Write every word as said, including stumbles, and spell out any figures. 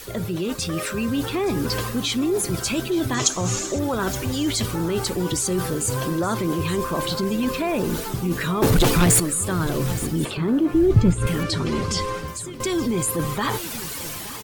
A V A T-free weekend, which means we've taken the V A T off all our beautiful made-to-order sofas, lovingly handcrafted in the U K. You can't put a price on style, so we can give you a discount on it. So don't miss the V A T